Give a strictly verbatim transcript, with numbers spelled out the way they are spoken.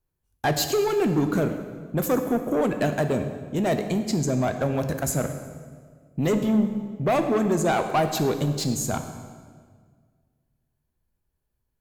A cikin wannan dokar, na farko kowane ɗan adam yana da ‘yancin zama ɗan wata ƙasar. Na biyu, babu wanda za a ƙwace wa ‘yancinsa.